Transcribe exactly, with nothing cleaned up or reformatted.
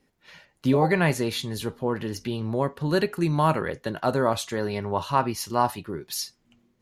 The organisation is reported as being more politically moderate than other Australian Wahhabi Salafi groups.